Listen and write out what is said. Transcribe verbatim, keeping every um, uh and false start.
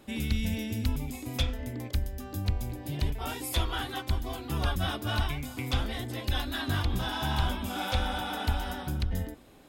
Nilipoisoma na kugundua baba ametengana na mama.